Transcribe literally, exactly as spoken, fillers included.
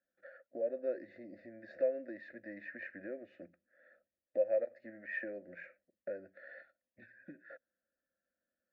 Bu arada Hindistan'ın da ismi değişmiş biliyor musun? Baharat gibi bir şey olmuş. Yani